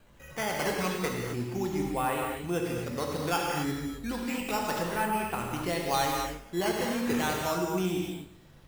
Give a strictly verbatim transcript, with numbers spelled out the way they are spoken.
แต่ด้วยทำเป็นถือกู้ยืมไว้เมื่อถึงกำหนดชำระคืนลูกหนี้กลับมาชำระหนี้ตามที่แจ้งไว้และจะมีกระดาษขอลูกหนี้